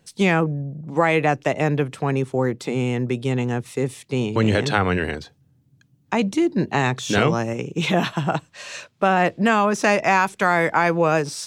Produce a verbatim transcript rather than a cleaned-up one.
you know, right at the end of twenty fourteen, beginning of fifteen. When you had time on your hands? I didn't actually. No? Yeah. But no, it was after I, I was